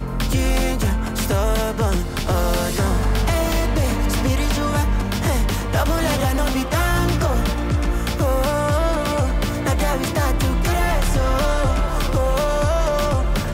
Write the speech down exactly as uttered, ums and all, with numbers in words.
Ginger, stubborn, oh no. Hey babe, spiritual, hey, double letter no be tango. Oh, now that we start to crash, oh.